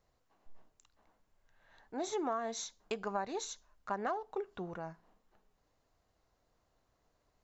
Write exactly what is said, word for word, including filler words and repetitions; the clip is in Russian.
нажимаешь и говоришь канал культура